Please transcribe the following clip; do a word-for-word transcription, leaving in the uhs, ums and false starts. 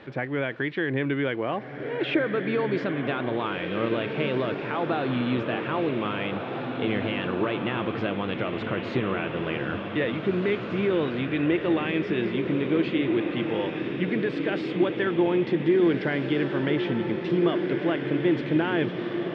Attack me with that creature and him to be like, well? Yeah, sure, but you owe me something down the line. Or like, hey, look, how about you use that Howling Mine in your hand right now because I want to draw those cards sooner rather than later. Yeah, you can make deals, you can make alliances, you can negotiate with people, you can discuss what they're going to do and try and get information, you can team up, deflect, convince, connive.